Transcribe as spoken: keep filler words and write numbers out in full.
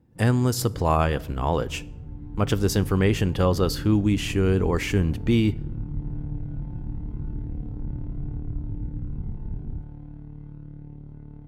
endless supply of knowledge. Much of this information tells us who we should or shouldn't be,